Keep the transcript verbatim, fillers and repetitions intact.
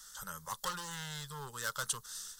하나요. 막걸리도 약간 좀